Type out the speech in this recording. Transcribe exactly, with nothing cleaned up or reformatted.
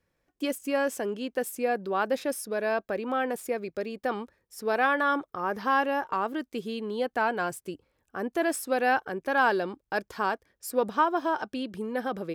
नृत्यस्य सङ्गीतस्य द्वादश स्वर परिमाणस्य विपरीतं स्वराणाम् आधार आवृत्तिः नियता नास्ति, अन्तरस्वर अन्तरालम् अर्थात् स्वभावः अपि भिन्नः भवेत्।